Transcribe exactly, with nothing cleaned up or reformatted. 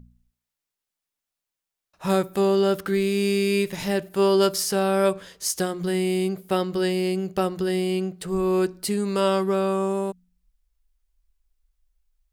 Heart full of grief, head full of sorrow, stumbling, fumbling, bumbling toward tomorrow.